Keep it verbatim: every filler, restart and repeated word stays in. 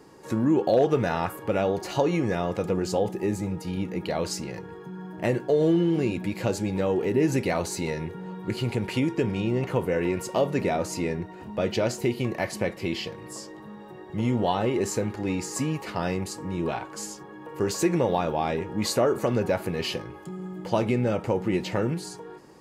through all the math, but I will tell you now that the result is indeed a Gaussian. And only because we know it is a Gaussian, we can compute the mean and covariance of the Gaussian by just taking expectations. Mu y is simply c times mu x. For sigma yy, we start from the definition, plug in the appropriate terms,